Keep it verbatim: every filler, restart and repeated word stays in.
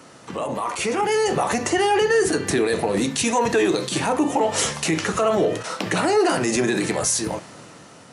負けられねえ負けてられねえぜっていうねこの意気込みというか気迫この結果からもうガンガンにじみ出てきますよ。